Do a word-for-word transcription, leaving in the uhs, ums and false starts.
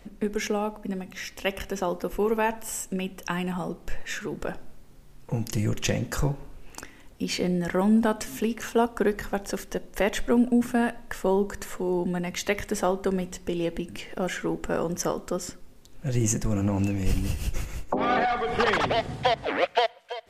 Überschlag bei einem gestreckten Salto vorwärts mit eineinhalb Schrauben. Und die Jurchenko? Ist ein Rondat Flickflack rückwärts auf den Pferdsprung rauf, gefolgt von einem gesteckten Salto mit beliebig an Schrauben und Saltos. Riesen durcheinander, Merli.